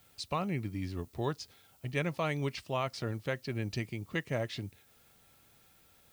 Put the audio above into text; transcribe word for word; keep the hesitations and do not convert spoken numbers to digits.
responding to these reports, identifying which flocks are infected and taking quick action